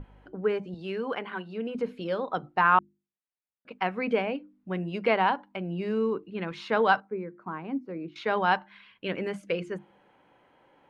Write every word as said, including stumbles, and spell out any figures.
with you and how you need to feel about every day when you get up and you, you know, show up for your clients or you show up, you know, in the spaces